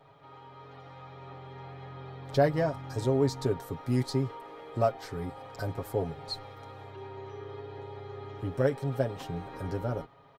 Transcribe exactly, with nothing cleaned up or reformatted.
Jaguar has always stood for beauty, luxury and performance. We break convention and develop.